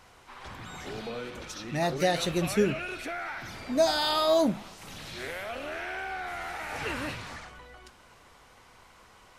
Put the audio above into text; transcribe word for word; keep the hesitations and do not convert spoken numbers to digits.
Mad dash against who? No!